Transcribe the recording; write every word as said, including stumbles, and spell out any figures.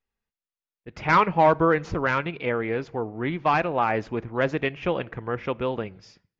The town harbour and surrounding areas were revitalised with residential and commercial buildings.